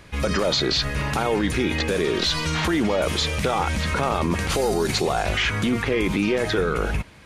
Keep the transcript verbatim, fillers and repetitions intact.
addresses. I'll repeat, that is freewebs.com forward slash UKDXer.